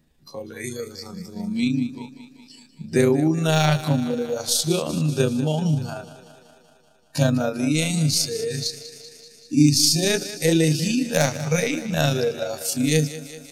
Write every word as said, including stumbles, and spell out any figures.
Colegio de Santo Domingo, de una congregación de monjas canadienses y ser elegida reina de la fiesta